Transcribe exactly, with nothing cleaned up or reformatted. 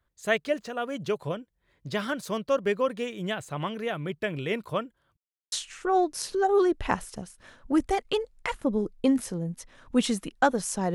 ᱥᱟᱭᱠᱮᱞ ᱪᱟᱞᱟᱣᱤᱡ ᱡᱚᱠᱷᱚᱱ ᱡᱟᱦᱟᱱ ᱥᱚᱱᱛᱚᱨ ᱵᱮᱜᱚᱨ ᱜᱮ ᱤᱧᱟᱹᱜ ᱥᱟᱢᱟᱝ ᱨᱮᱭᱟᱜ ᱢᱤᱫᱴᱟᱝ ᱞᱮᱱ ᱠᱷᱚᱱ strolled slowly past us with that ineffable insolence which is the other side